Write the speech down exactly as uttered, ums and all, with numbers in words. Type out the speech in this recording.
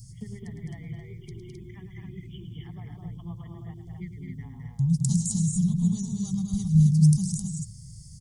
Usichaze khona konke kwama pavement usichaze